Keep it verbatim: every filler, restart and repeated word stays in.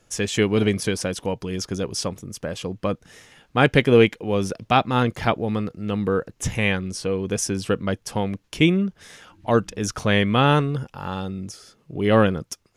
this issue. It would have been Suicide Squad Blaze because it was something special. But my pick of the week was Batman Catwoman number ten. So this is written by Tom Keene. Art is Clay Mann, and we are in it.